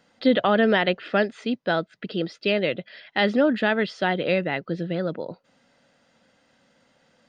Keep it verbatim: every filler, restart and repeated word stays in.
Automatic front seat belts became standard, as no driver's side airbag was available.